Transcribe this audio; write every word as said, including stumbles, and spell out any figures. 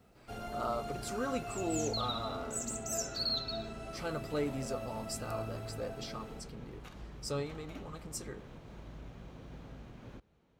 Uh, but it's really cool uh, trying to play these evolved style decks that the shamans can do. So you maybe want to consider it.